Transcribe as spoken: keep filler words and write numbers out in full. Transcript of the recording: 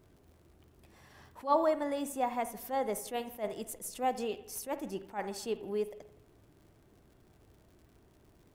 Huawei Malaysia has further strengthened its strategic partnership with